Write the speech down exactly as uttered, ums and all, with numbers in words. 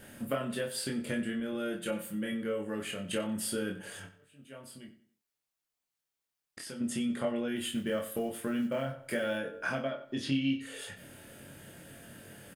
Van Jefferson, Kendre Miller, Jonathan Mingo, Roschon Johnson. Roschon Johnson, seventeen correlation to be our fourth running back. Uh, how about, is he...